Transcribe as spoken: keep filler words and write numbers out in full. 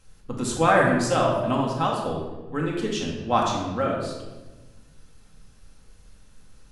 But the squire himself and all his household were in the kitchen watching the roast.